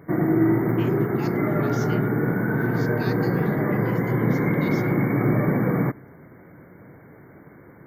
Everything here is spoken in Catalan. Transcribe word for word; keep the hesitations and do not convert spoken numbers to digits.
educat frase fiscat en els dominios de l'exaltació.